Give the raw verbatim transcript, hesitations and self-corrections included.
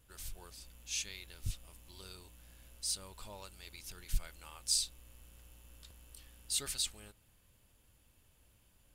or fourth shade of, of blue, so call it maybe thirty-five knots. Surface wind